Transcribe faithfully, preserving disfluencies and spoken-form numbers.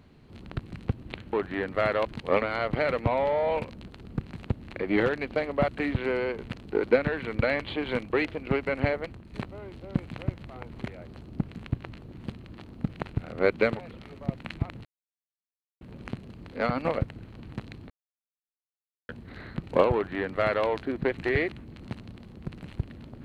Would you invite all? Well, now, I've had them all. Have you heard anything about these uh, the dinners and dances and briefings we've been having? Yeah, very, very, very fine, V I. I've had them. Yeah, I know it. Well, would you invite all two fifty-eight?